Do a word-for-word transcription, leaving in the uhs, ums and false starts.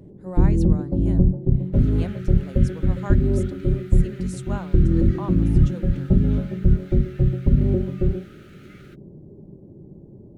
Her eyes were on him, and the empty place where her heart used to be seemed to swell till it almost choked her.